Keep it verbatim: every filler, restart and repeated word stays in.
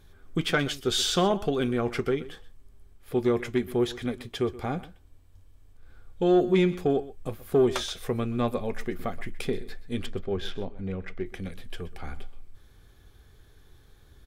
We changed the sample in the Ultrabeat for the Ultrabeat voice connected to a pad. Or we import a voice from another Ultrabeat factory kit into the voice slot in the Ultrabeat connected to a pad.